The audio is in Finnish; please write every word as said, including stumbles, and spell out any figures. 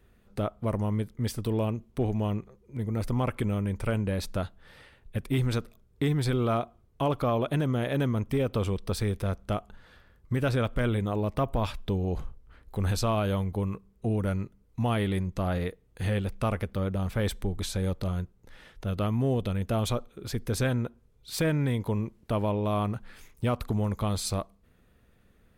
Että varmaan mistä tullaan puhumaan niin kuin näistä markkinoinnin trendeistä, että ihmiset, ihmisillä alkaa olla enemmän ja enemmän tietoisuutta siitä, että mitä siellä pellin alla tapahtuu, kun he saa jonkun uuden mailin tai heille targetoidaan Facebookissa jotain tai jotain muuta, niin tämä on sa- sitten sen, sen niin kuin tavallaan jatkumon kanssa